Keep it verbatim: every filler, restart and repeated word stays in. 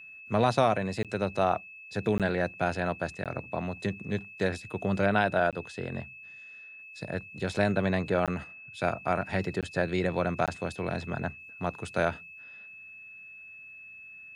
mä ollaan saari, niin sitten tota, se tunneli, että pääsee nopeasti Eurooppaan. Mutta nyt, nyt tietysti kun kuuntelee näitä ajatuksia, niin se, että jos lentäminenkin on, sä heitit just se, että viiden vuoden päästä voisi tulla ensimmäinen matkustaja